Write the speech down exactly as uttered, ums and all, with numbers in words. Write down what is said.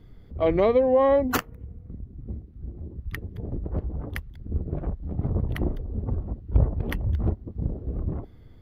Another one.